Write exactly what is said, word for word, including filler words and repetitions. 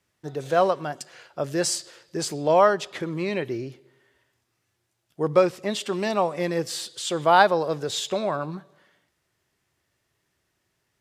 The development of this, this large community were both instrumental in its survival of the storm